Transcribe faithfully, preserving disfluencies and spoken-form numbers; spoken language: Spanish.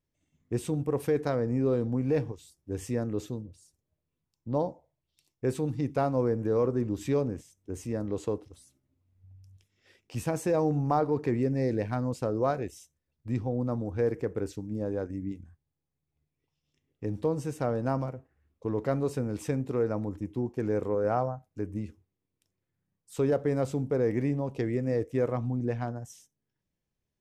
Es un profeta venido de muy lejos, decían los unos. No, es un gitano vendedor de ilusiones, decían los otros. Quizás sea un mago que viene de lejanos aduares, dijo una mujer que presumía de adivina. Entonces Aben-Amar, colocándose en el centro de la multitud que le rodeaba, les dijo: soy apenas un peregrino que viene de tierras muy lejanas.